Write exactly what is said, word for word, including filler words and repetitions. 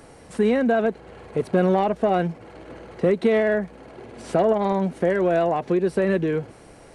That's the end of it. It's been a lot of fun. Take care. So long. Farewell. Auf Wiedersehen. Adieu.